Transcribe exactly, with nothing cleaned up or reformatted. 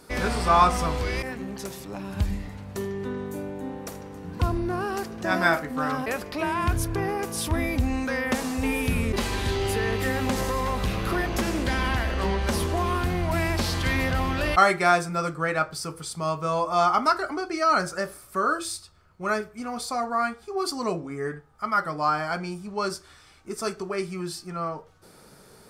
This is awesome. I'm happy for him. If clouds between their knees, taking for kryptonite on this one-way street only. All right, guys, another great episode for Smallville. Uh, I'm not gonna. I'm gonna be honest. At first, when I, you know, saw Ryan, he was a little weird. I'm not gonna lie. I mean, he was. It's like the way he was, you know.